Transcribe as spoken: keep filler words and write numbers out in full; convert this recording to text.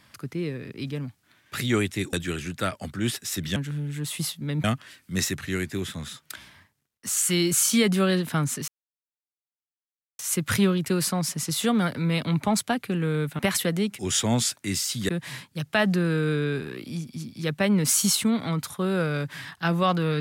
de côté euh, également. Priorité à du résultat en plus, c'est bien. Je, je suis même. Bien, mais c'est priorité au sens. C'est s'il y a du, enfin c'est, c'est priorité au sens, c'est sûr, mais, mais on ne pense pas que le, enfin, persuadé que, au sens et s'il y a, il n'y a pas de, il n'y a pas une scission entre euh, avoir de